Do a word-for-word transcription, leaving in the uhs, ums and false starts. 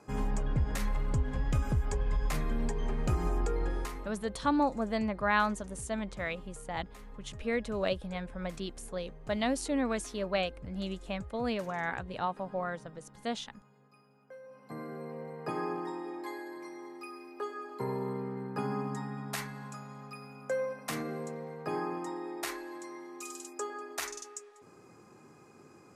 It was the tumult within the grounds of the cemetery, he said, which appeared to awaken him from a deep sleep, but no sooner was he awake than he became fully aware of the awful horrors of his position.